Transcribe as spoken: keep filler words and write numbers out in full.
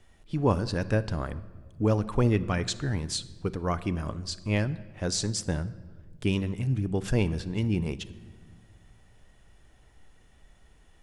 He was, at that time, well acquainted by experience with the Rocky Mountains and has since then gained an enviable fame as an Indian agent.